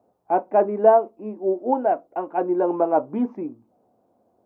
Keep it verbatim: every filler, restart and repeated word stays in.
at kanilang iuunat ang kanilang mga bisig